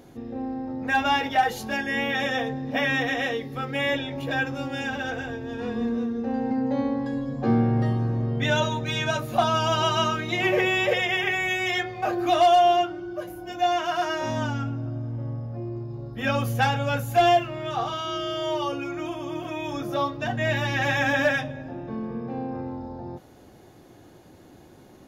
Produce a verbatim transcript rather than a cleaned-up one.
Ne var geçteli heyfim el kerdimi Biyav bi vefayim mekon bastida Biyav ser ve ser al ruzamdene